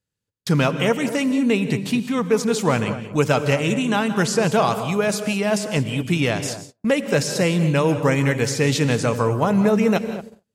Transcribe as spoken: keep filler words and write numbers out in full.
To mail everything you need to keep your business running with up to eighty-nine percent off U S P S and U P S. Make the same no-brainer decision as over one million...